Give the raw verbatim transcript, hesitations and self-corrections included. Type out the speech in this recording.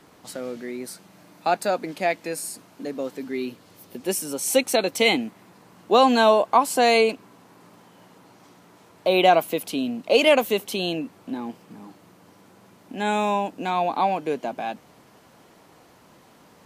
also agrees. Hot Tub and Cactus, they both agree that this is a six out of ten. Well, no, I'll say eight out of fifteen. eight out of fifteen, no, no. No, no, I won't do it that bad.